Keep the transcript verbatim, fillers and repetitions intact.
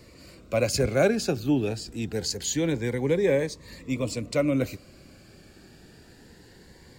para cerrar esas dudas y percepciones de irregularidades y concentrarnos en la gestión.